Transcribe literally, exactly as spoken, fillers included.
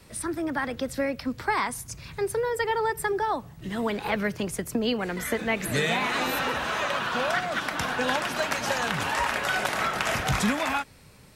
Something about it gets very compressed, and sometimes I gotta let some go. No one ever thinks it's me when I'm sitting next to them. Yeah. Of course. They'll always think it's them. Do you know what happened?